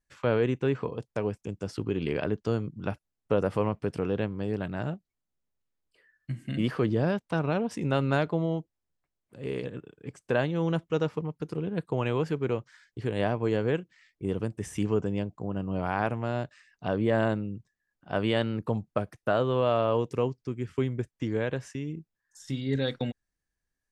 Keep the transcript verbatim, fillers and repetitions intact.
fue a ver y todo, dijo, "Oh, esta cuestión está súper ilegal, esto en las plataformas petroleras en medio de la nada". Y Ujú. dijo, ya está raro, así, na- nada como eh, extraño unas plataformas petroleras como negocio, pero dijeron, ya voy a ver, y de repente sí, pues tenían como una nueva arma, habían, habían compactado a otro auto que fue a investigar así. Sí, era como